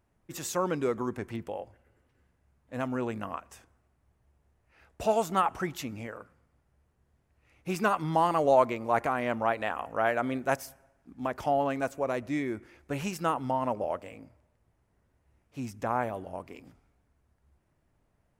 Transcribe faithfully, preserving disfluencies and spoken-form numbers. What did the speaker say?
preach a sermon to a group of people, and I'm really not. Paul's not preaching here. He's not monologuing like I am right now, right? I mean, that's my calling, that's what I do. But he's not monologuing. He's dialoguing.